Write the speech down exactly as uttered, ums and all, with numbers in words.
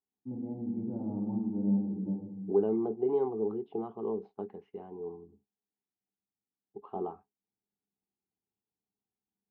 عامل يعني كده منظر يعني قدامه. ولما الدنيا ما ظبطتش معاه خلاص فكس يعني و- وخلع.